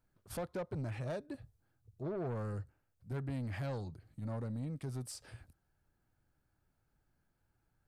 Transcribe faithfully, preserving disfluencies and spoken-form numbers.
fucked up in the head or they're being held. You know what I mean? Because it's